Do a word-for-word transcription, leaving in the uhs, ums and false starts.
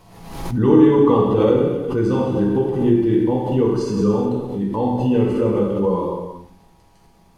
L'oléocanthal présente des propriétés antioxydantes et anti-inflammatoires.